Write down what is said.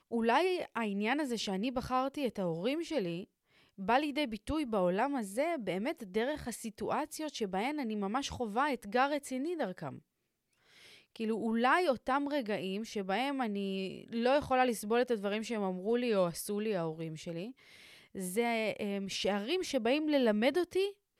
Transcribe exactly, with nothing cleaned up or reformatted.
אולי העניין הזה שאני בחרתי את ההורים שלי, בא לידי ביטוי בעולם הזה באמת דרך הסיטואציות שבהן אני ממש חווה אתגר רציני דרכם. כאילו אולי אותם רגעים שבהם אני לא יכולה לסבול את הדברים שהם אמרו לי או עשו לי ההורים שלי, זה שערים שבאים ללמד אותי